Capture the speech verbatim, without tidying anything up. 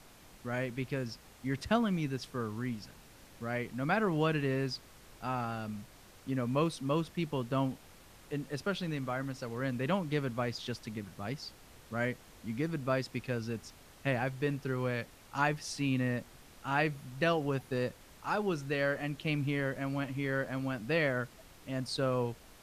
right? Because you're telling me this for a reason, right? No matter what it is, um, you know, most most people don't, and especially in the environments that we're in, they don't give advice just to give advice, right? You give advice because it's, hey, I've been through it, I've seen it, I've dealt with it, I was there and came here and went here and went there, and so